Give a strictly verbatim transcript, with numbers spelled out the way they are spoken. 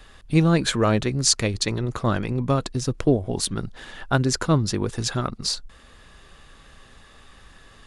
He likes riding, skating and climbing, but is a poor horseman, and is clumsy with his hands.